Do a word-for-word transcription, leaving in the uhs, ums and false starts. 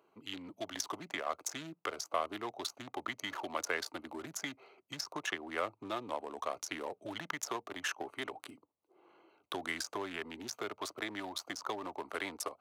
in v bliskoviti akciji prestavilo kosti pobitih v Macesnovi Gorici iz Kočevja na novo lokacijo v Lipico pri Škofji Loki. To gesto je minister pospremil s tiskovno konferenco,